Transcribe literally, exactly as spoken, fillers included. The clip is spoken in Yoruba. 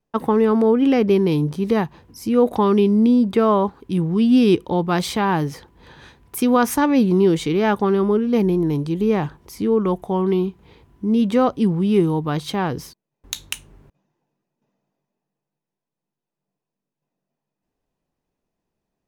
Akọrin ọmọ orílẹ̀-èdè Nàìjíríà tí ó kọrin níjọ́ ìwúyè Ọba Charles. Tiwa Savage ni òṣèré akọrin ọmọ orílẹ̀-èdè Nàìjíríà tí ó lọ kọrin níjọ́ ìwúyè Ọba Charles.